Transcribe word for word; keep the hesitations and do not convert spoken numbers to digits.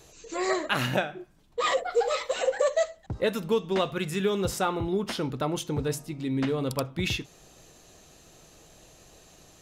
Этот год был определенно самым лучшим, потому что мы достигли миллиона подписчиков.